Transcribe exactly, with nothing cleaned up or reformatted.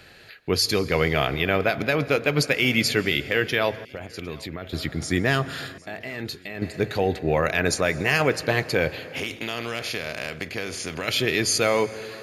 was still going on. You know, that that was the, that was the eighties for me. Hair gel, perhaps a little too much, as you can see now, uh, and and the Cold War. And it's like now it's back to hating on Russia uh, because Russia is so